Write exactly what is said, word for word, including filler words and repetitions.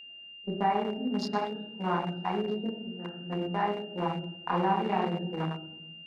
Eta ez eskasuzkoa, saihestezinak nahitaezkoa, halabeharrezkoa.